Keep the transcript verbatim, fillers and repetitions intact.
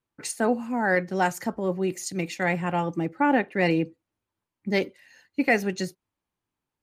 so hard the last couple of weeks to make sure I had all of my product ready that you guys would just